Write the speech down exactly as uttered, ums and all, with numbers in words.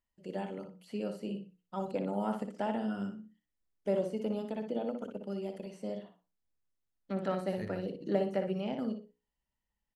retirarlo, sí o sí, aunque no afectara, pero sí tenían que retirarlo porque podía crecer. Entonces, Sí. pues la intervinieron